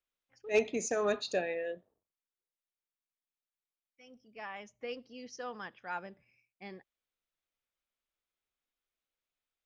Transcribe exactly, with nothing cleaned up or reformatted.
Thank you so much, Diane. Thank you, guys. Thank you so much, Robin. And